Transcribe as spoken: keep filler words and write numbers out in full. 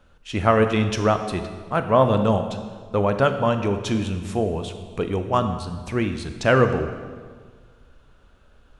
She hurriedly interrupted. I'd rather not, though I don't mind your twos and fours, but your ones and threes are terrible.